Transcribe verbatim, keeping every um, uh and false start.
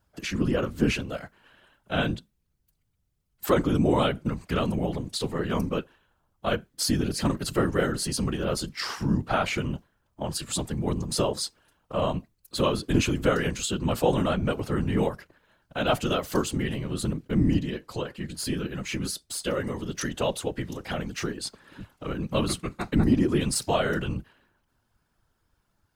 she really had a vision there. And frankly, the more I you know, get out in the world, I'm still very young, but I see that it's kind of, it's very rare to see somebody that has a true passion, honestly, for something more than themselves. Um, so I was initially very interested. My father and I met with her in New York. And after that first meeting, it was an immediate click. You could see that, you know, she was staring over the treetops while people are counting the trees. I mean, I was immediately inspired, and